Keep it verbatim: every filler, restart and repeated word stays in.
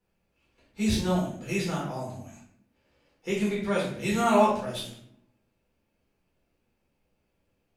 He's known, but he's not all-knowing. He can be present, but he's not all-present.